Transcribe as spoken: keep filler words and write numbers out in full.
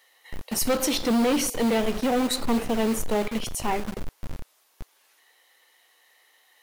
Das wird sich demnächst in der Regierungskonferenz deutlich zeigen.